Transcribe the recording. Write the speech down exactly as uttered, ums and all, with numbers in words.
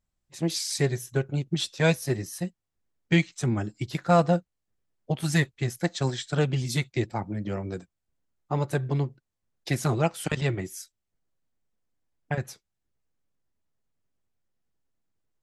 yetmiş serisi, dört bin yetmiş Ti serisi büyük ihtimalle iki K'da otuz F P S'te çalıştırabilecek diye tahmin ediyorum dedi. Ama tabii bunu kesin olarak söyleyemeyiz. Evet.